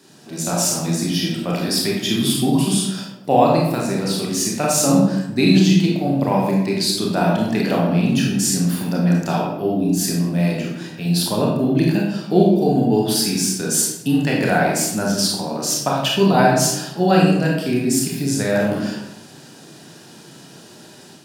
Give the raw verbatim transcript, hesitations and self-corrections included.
autorização exigida para os respectivos cursos, podem fazer a solicitação, desde que comprovem ter estudado integralmente o ensino fundamental ou o ensino médio em escola pública, ou como bolsistas integrais nas escolas particulares, ou ainda aqueles que fizeram